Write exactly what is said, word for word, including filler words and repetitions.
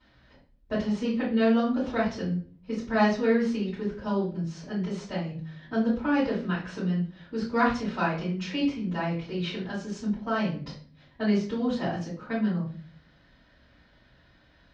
But as he could no longer threaten, his prayers were received with coldness and disdain, and the pride of Maximin was gratified in treating Diocletian as a suppliant, and his daughter as a criminal.